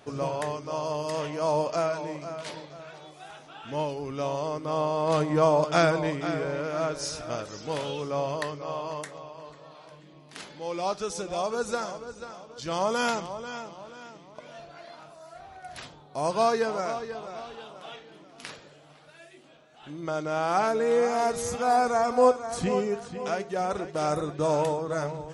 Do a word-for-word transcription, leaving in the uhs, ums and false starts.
مولانا یا علی مولانا یا علی اصغر مولانا. مولاتو صدا بزن جانم آقای من. من علی اصغرم و تیغ اگر بردارم